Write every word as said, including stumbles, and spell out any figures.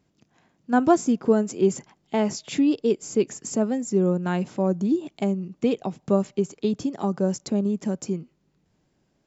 number sequence is S three eight six seven zero nine four D and date of birth is eighteen August twenty thirteen